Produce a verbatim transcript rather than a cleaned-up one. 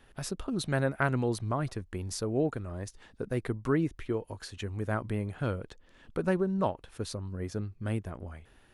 I suppose men and animals might have been so organised that they could breathe pure oxygen without being hurt, but they were not, for some reason, made that way.